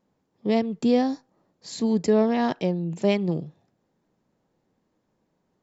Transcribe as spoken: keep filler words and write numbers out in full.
Ramdev Sunderlal and Vanu